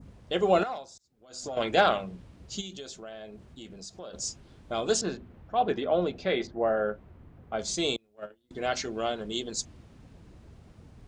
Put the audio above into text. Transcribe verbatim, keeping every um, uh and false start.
everyone else was slowing down. He just ran even splits. Now this is probably the only case where I've seen where you can actually run an even split